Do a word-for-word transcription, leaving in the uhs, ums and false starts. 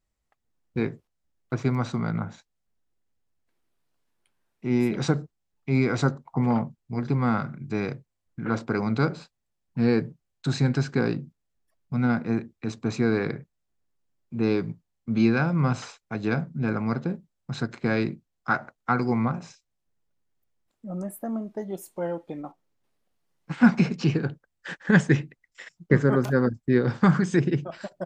Sí, así más o menos. Y, o sea, y, o sea, como última de las preguntas, eh, ¿tú sientes que hay una eh, especie de, de vida más allá de la muerte? O sea, que hay a- algo más. Honestamente, yo espero que no. Qué chido. Sí, que solo sea vacío. Sí,